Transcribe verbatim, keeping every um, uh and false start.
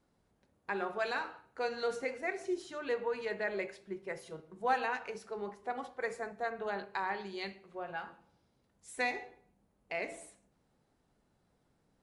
Alors voilà, con los ejercicios le voy a dar la explicación. Voilà, es como que estamos presentando a, a alguien, voilà. C'est, es.